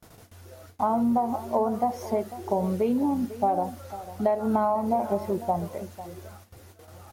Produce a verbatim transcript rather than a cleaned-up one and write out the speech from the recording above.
Ambas ondas se combinan para dar una onda resultante.